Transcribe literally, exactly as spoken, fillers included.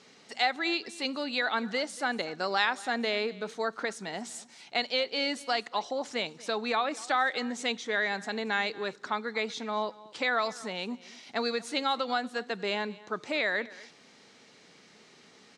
every single year on this Sunday, the last Sunday before Christmas, and it is like a whole thing. So we always start in the sanctuary on Sunday night with congregational carol sing, and we would sing all the ones that the band prepared.